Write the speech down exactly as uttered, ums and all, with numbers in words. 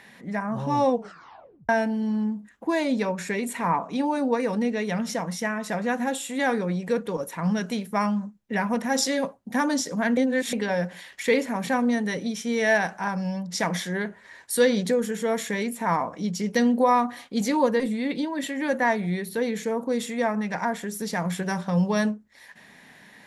然哦，后嗯，会有水草，因为我有那个养小虾，小虾它需要有一个躲藏的地方，然后它是它们喜欢吃这个水草上面的一些嗯小食，所以就是说水草以及灯光以及我的鱼，因为是热带鱼，所以说会需要那个二十四小时的恒温。